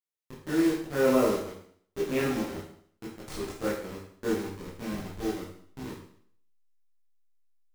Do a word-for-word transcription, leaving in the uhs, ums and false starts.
curious parallelism to animalism with respect to